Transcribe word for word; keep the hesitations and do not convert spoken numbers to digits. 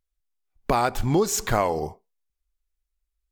Bad Muskau.